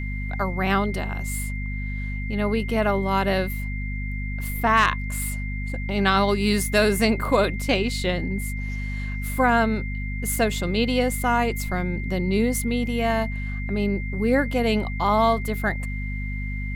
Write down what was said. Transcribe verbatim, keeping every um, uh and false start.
around us. You know, we get a lot of facts, and I'll use those in quotations, from social media sites, from the news media. I mean, we're getting all different